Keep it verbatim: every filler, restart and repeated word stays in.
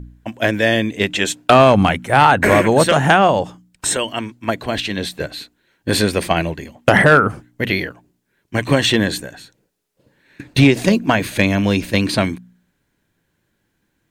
and then it just... Oh, my God, Bubba, what so, the hell? So um, my question is this. This is the final deal. The her. Right here. My question is this. Do you think my family thinks I'm